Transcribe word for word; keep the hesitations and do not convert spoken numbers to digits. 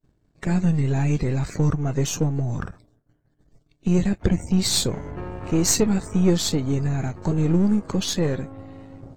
en el aire la forma de su amor, y era preciso que ese vacío se llenara con el único ser